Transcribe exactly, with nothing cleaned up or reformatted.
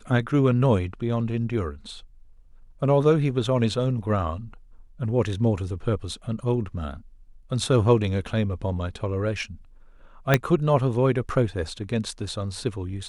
I grew annoyed beyond endurance, and although he was on his own ground, and what is more to the purpose, an old man, and so holding a claim upon my toleration, I could not avoid a protest against this uncivil usage.